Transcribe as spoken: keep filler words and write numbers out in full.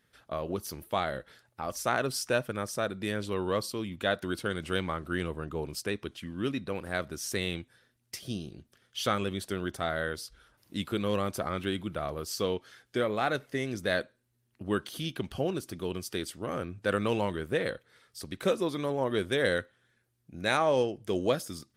uh, with some fire. Outside of Steph and outside of D'Angelo Russell, you got the return of Draymond Green over in Golden State, but you really don't have the same team. Sean Livingston retires. You couldn't hold on to Andre Iguodala. So there are a lot of things that were key components to Golden State's run that are no longer there. So because those are no longer there, now the West is